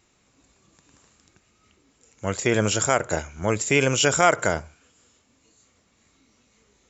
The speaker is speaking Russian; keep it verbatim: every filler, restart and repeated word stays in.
мультфильм жихарка мультфильм жихарка